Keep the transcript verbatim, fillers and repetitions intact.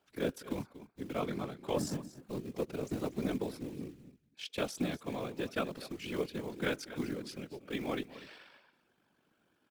v Grécku, vybrali ma na Kos, to teraz nezabudnem, bol som šťastný ako malé dieťa, lebo som v živote nebol v Grécku, v živote som nebol pri mori.